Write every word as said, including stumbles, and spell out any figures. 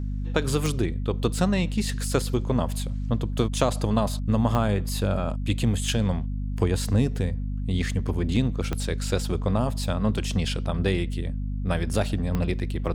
Так завжди. Тобто це не якийсь ексцес виконавця. Ну, тобто часто в нас намагаються якимось чином пояснити їхню поведінку, що це ексцес виконавця. Ну, точніше, там деякі навіть західні аналітики про